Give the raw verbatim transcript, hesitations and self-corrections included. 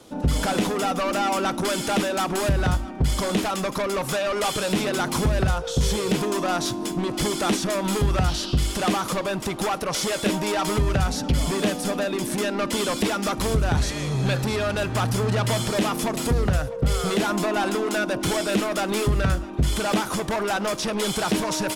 Calculadora o la cuenta de la abuela, contando con los dedos lo aprendí en la escuela. Sin dudas, mis putas son mudas. Trabajo veinticuatro siete en diabluras. Directo del infierno tiroteando a curas. Metido en el patrulla por probar fortuna. Mirando la luna después de no dar ni una. Trabajo por la noche mientras todo se